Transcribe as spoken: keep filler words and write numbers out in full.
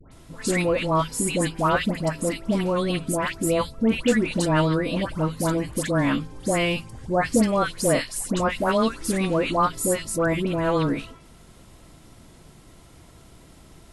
Remote Watch Season five contestant Kim Williams Maxfield posted her finale in a post on Instagram, saying, "Weston Love Six to my fellow Extreme Weight Loss Six Brandy Mallory."